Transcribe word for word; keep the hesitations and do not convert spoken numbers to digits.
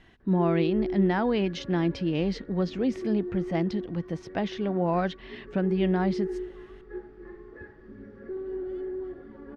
Maureen, now aged ninety-eight, was recently presented with a special award from the United States